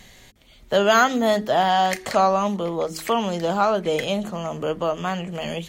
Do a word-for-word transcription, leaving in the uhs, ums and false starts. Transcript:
The round meant that Columba was formerly the holiday in Columba, but management